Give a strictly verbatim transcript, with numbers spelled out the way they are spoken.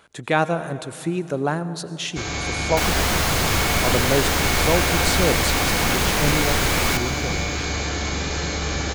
to gather and to feed the lambs and sheep of the flock of God are the most exalted services which anyone can do in life.